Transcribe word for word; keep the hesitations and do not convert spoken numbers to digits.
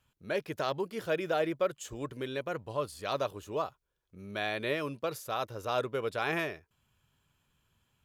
میں کتابوں کی خریداری پر چھوٹ ملنے پر بہت زیادہ خوش ہوا۔ میں نے ان پر سات ہزار روپے بچائے ہیں!